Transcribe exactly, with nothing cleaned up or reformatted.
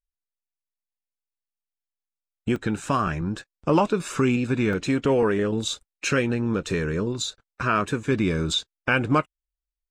You can find a lot of free video tutorials, training materials, how-to videos, and much